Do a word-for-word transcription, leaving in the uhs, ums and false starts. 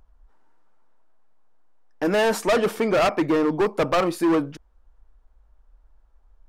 And then slide your finger up again. It'll go to the bottom. You see what?